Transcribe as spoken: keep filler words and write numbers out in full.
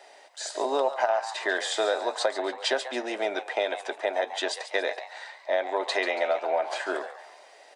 just a little past here, so that it looks like it would just be leaving the pin if the pin had just hit it and rotating another one through.